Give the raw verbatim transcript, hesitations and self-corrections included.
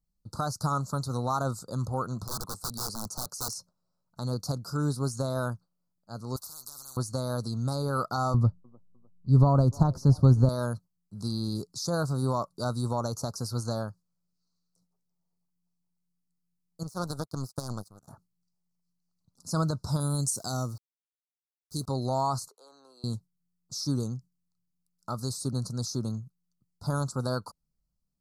a press conference with a lot of important political figures in Texas. I know Ted Cruz was there, uh, the lieutenant governor was there, the mayor of Uvalde, Texas was there, the sheriff of, Uval- of Uvalde, Texas was there, and some of the victims' families were there. Some of the parents of people lost in the shooting, of the students in the shooting, parents were there